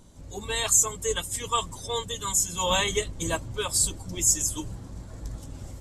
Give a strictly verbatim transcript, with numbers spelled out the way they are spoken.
Omer sentait la fureur gronder dans ses oreilles et la peur secouer ses os.